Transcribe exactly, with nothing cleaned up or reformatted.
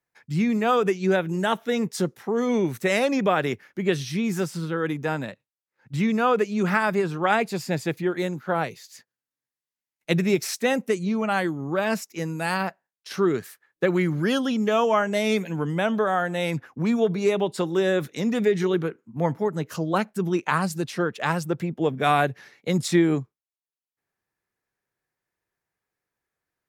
Do you know that you have nothing to prove to anybody because Jesus has already done it? Do you know that you have his righteousness if you're in Christ? And to the extent that you and I rest in that truth, that we really know our name and remember our name, we will be able to live individually, but more importantly, collectively as the church, as the people of God, into